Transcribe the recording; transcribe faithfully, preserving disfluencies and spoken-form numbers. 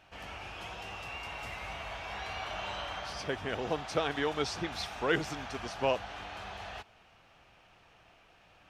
It's taking a long time. He almost seems frozen to the spot.